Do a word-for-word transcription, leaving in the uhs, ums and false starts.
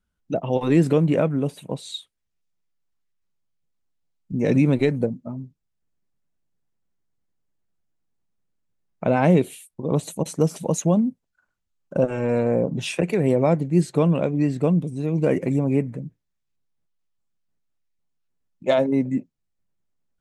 لا، هو دايز جون دي قبل لاست اوف اس. دي قديمه جدا آه. انا عارف لاست اوف اس لاست اوف اس واحد. آه مش فاكر هي بعد دايز جون ولا قبل دايز جون، بس دي قديمه جدا. يعني دي